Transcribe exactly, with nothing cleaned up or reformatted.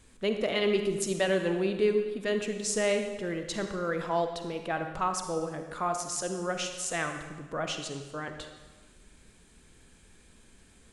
Think the enemy can see better than we do, he ventured to say, during a temporary halt to make out if possible what had caused a sudden rush of sound through the brushes in front.